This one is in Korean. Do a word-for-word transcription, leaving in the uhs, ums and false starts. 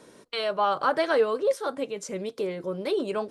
네 막 '아 내가 여기서 되게 재밌게 읽었네.' 이런